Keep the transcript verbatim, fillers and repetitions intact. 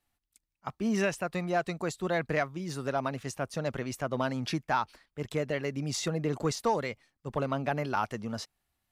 A Pisa è stato inviato in questura il preavviso della manifestazione prevista domani in città per chiedere le dimissioni del questore dopo le manganellate di una